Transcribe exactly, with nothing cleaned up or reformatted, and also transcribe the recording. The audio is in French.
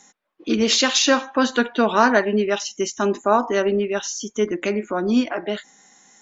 Il est chercheur post-doctoral à l'université Stanford et à l'université de Californie à Berkeley.